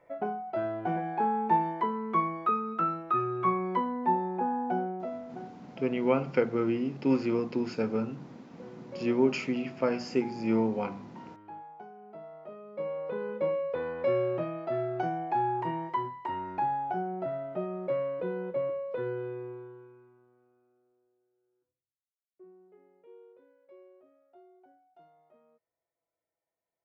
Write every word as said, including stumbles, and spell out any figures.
twenty-one February two thousand twenty-seven, zero three five six zero one.